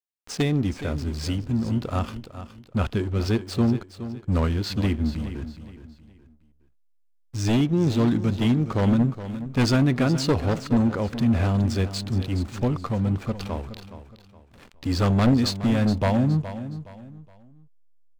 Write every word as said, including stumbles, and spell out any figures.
zehn die Verse sieben und acht nach der Übersetzung Neues Leben Bibel. Segen soll über den kommen, der seine ganze Hoffnung auf den Herrn setzt und ihm vollkommen vertraut. Dieser Mann ist wie ein Baum,